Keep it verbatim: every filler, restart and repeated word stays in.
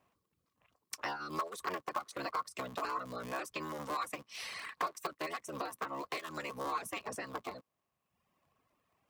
Mä uskon, että kaksituhattakaksikymmentä tulee olemaan myöskin mun vuosi. kaksituhattayhdeksäntoista on ollut elämäni vuosi ja sen takia